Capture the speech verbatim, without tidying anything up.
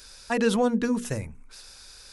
Why does one do things?